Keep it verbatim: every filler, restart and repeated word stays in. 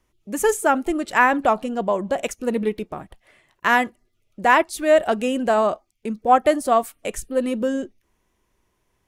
This is something which I am talking about, the explainability part. And that's where again the importance of explainable